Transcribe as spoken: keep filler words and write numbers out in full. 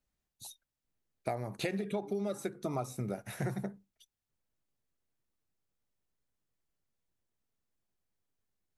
Tamam. Kendi topuğuma sıktım aslında.